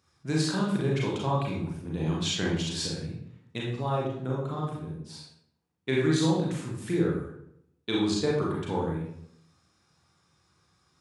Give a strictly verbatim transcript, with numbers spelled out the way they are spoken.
This confidential talking with Madame, strange to say, implied no confidence. It resulted from fear. It was deprecatory.